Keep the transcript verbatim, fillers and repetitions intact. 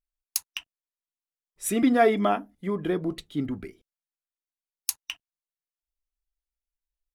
Simbi Nyaima yudre but Kindu Bay.